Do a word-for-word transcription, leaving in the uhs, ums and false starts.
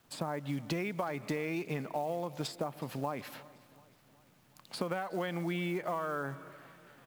beside you day by day in all of the stuff of life. So that when we are